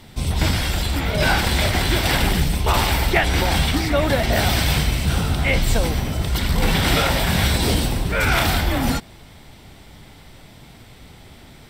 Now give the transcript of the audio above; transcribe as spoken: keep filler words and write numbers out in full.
Get lost! Go to hell! It's over!